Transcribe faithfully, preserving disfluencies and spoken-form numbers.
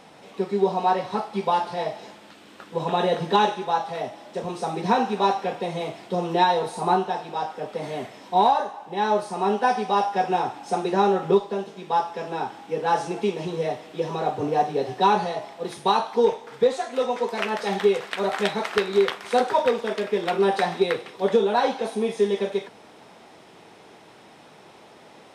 क्योंकि वो हमारे हक की बात है, वो हमारे अधिकार की बात है। जब हम संविधान की बात करते हैं तो हम न्याय और समानता की बात करते हैं, और न्याय और समानता की बात करना, संविधान और लोकतंत्र की बात करना, ये राजनीति नहीं है, ये हमारा बुनियादी अधिकार है। और इस बात को बेशक लोगों को करना चाहिए और अपने हक के लिए सड़कों पर उतर करके लड़ना चाहिए। और जो लड़ाई कश्मीर से लेकर के